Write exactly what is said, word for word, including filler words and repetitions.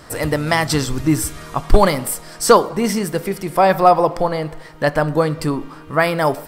and the matches with these opponents. So this is the fifty-five level opponent that I'm going to right now